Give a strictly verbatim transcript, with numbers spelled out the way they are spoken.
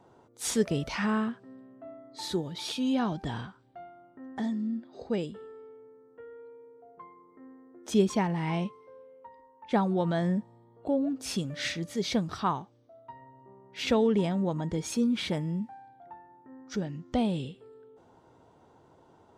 赐给他所需要的恩惠。接下来，让我们恭请十字圣号，收敛我们的心神，准备